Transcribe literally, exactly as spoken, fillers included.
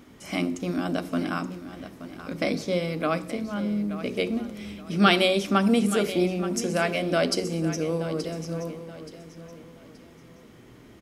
hängt immer davon ab, welche Leute man begegnet. Ich meine, ich mag nicht so viel, um zu sagen, Deutsche sind so oder so.